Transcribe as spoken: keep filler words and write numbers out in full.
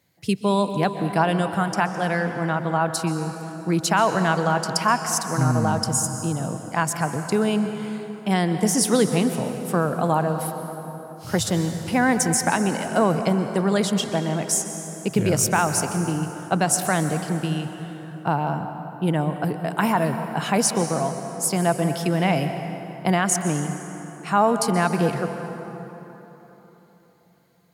People, yep, we got a no contact letter. We're not allowed to reach out. We're not allowed to text. We're not allowed to, you know, ask how they're doing. And this is really painful for a lot of Christian parents and, I mean, oh, and the relationship dynamics. It can yeah. be a spouse. It can be a best friend. It can be, uh, you know, a, I had a, a high school girl stand up in a Q and A and ask me how to navigate her